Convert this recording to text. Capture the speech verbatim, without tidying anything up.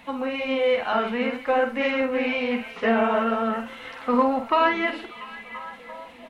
Ми, а Живка дивиться, гупаєш.